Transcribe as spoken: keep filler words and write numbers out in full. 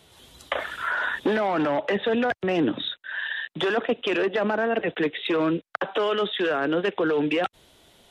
No, no, eso es lo de menos. Yo lo que quiero es llamar a la reflexión a todos los ciudadanos de Colombia